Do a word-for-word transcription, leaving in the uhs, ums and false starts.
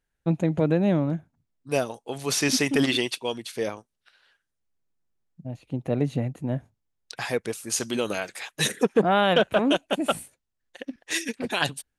Não tem poder nenhum, né? Não, ou você ser inteligente igual o Homem de Ferro. Acho que inteligente, né? Ah, eu prefiro ser bilionário, cara. Ai, putz. Cara,